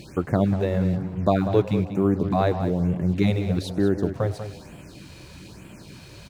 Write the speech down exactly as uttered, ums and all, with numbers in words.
overcome them by looking through the Bible and, and gaining those spiritual principles.